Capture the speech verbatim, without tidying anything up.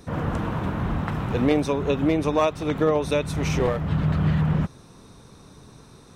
It means a, it means a lot to the girls, that's for sure.